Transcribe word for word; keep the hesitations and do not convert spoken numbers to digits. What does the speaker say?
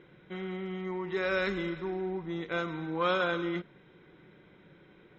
يجاهدوا بأموالهم